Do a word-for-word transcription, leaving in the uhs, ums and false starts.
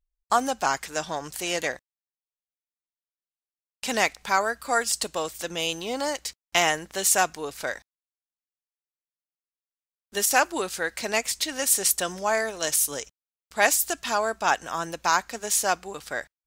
on the back of the home theater. Connect power cords to both the main unit and the subwoofer. The subwoofer connects to the system wirelessly. Press the power button on the back of the subwoofer.